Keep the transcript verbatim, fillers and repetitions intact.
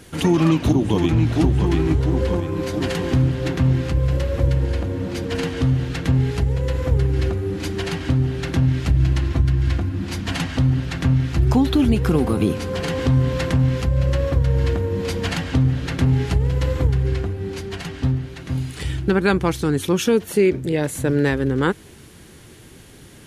Turni krugovi, krugovi, krugovi, krugovi. Kulturni krugovi. Dobar dan, poštovani slušalci, ja sam Nevena Mat.